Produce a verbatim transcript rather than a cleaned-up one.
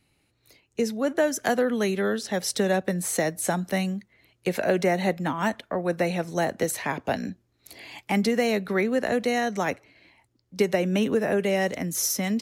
is would those other leaders have stood up and said something if Oded had not, or would they have let this happen? And do they agree with Oded? Like, did they meet with Oded and send